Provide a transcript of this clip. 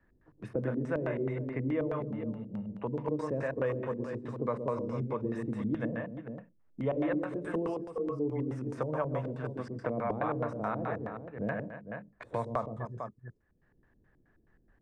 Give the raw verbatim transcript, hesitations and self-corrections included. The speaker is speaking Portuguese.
estabiliza ele, cria um, um, todo um processo para ele poder se estruturar sozinho, poder seguir, né? E aí as pessoas que estão envolvidas, que são realmente pessoas que trabalham nessa área, né? Que são as